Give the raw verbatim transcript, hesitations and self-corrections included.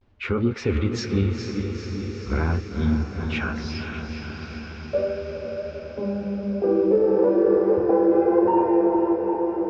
Člověk se vždycky vrátí čas.